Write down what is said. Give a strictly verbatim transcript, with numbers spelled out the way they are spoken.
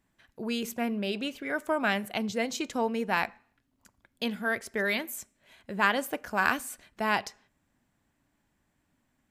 We spent maybe three or four months, and then she told me that in her experience, that is the class that